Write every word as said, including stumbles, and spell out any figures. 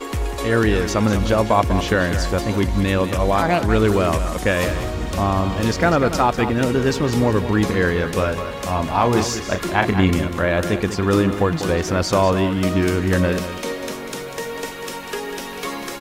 areas. I'm going to jump off insurance because I think we've nailed a lot really well. Okay. Um, and it's kind of a topic, you know, this was more of a brief area, but um, I always like academia, right? I think it's a really important space, and I saw that you do here in the